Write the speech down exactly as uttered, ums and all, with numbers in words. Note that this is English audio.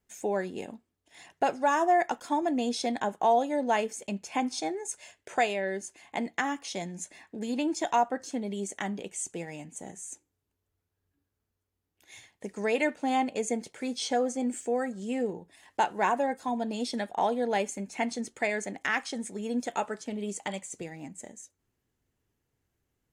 for you, but rather a culmination of all your life's intentions, prayers, and actions leading to opportunities and experiences. The greater plan isn't pre-chosen for you, but rather a culmination of all your life's intentions, prayers, and actions leading to opportunities and experiences.